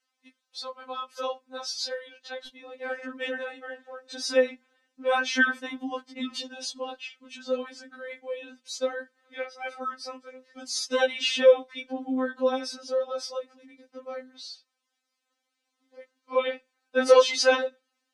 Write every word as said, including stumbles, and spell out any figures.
So my mom felt necessary to text me like after midnight, very important to say, I'm not sure if they've looked into this much, which is always a great way to start. Yes, I've heard something. But studies show people who wear glasses are less likely to get the virus. Okay, that's all she said.